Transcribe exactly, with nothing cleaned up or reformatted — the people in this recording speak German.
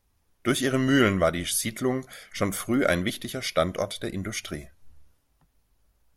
Durch ihre Mühlen war die Siedlung schon früh ein wichtiger Standort der Industrie.